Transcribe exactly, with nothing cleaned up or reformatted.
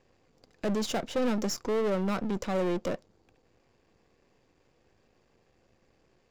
A disruption of the school will not be tolerated.